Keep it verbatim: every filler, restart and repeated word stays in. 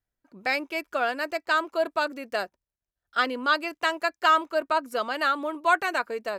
बँकेंत कळना तें काम करपाक दितात, आनी मागीर तांकां काम करपाक जमना म्हूण बोटां दाखयतात.